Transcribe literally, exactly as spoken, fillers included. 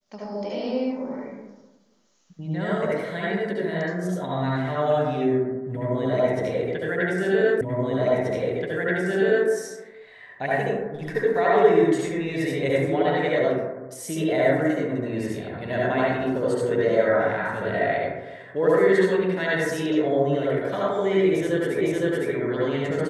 The whole day or? You know, it kind of depends on how you normally like to take different exhibits. Normally like to take different exhibits. I think you could probably do two museums if you wanted to get like see everything in the museum. You know, it might be close to a day or a half a day. Or if you're just going to kind of see only like a couple of exhibits, exhibits that you're really interested